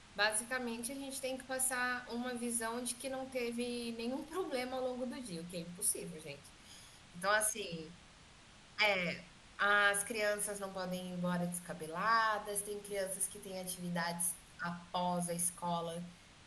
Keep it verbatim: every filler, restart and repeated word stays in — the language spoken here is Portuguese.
Basicamente, a gente tem que passar uma visão de que não teve nenhum problema ao longo do dia, o que é impossível, gente. Então, assim, é, as crianças não podem ir embora descabeladas, tem crianças que têm atividades após a escola